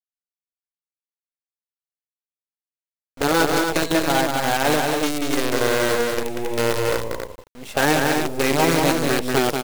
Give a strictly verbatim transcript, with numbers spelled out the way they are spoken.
ده بيتكلم عن عالم مش عارف زي نوع من